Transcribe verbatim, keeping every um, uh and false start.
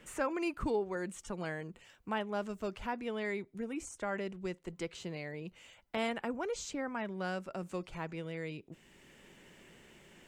So many cool words to learn. My love of vocabulary really started with the dictionary, and I want to share my love of vocabulary.